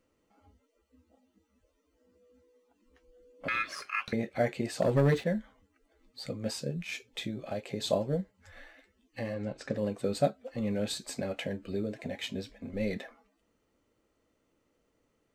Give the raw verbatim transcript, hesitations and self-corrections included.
IKSolver right here. So message to IKSolver, and that's going to link those up, and you notice it's now turned blue and the connection has been made.